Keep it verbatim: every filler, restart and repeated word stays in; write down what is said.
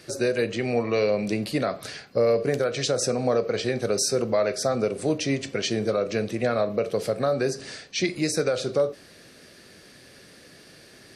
de regimul din China. Printre aceștia se numără președintele sârb Aleksandar Vučić, președintele argentinian Alberto Fernández și este de așteptat